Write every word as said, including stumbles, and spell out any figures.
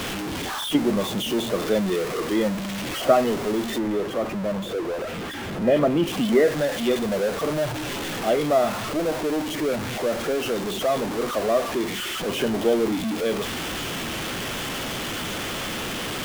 sigurnosni sustav zemlje je probijen, stanje u policiji je svakim danom sve gore. Nema niti jedne jedine reforme, a ima puno korupcije koja seže do samog vrha vlasti, o čemu govori i Evropska